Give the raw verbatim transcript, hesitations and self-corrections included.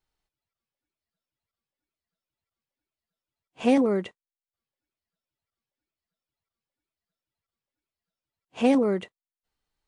Hayward. Hayward.